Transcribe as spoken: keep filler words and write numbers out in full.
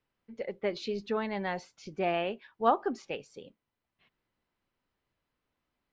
that she's joining us today. Welcome, Stacy.